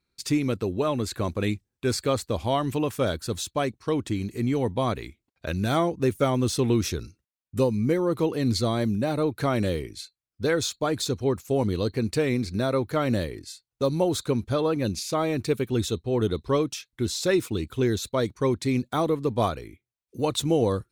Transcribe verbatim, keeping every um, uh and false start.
His team at the Wellness Company discussed the harmful effects of spike protein in your body, and now they found the solution: the miracle enzyme nattokinase. Their spike support formula contains nattokinase, the most compelling and scientifically supported approach to safely clear spike protein out of the body. What's more,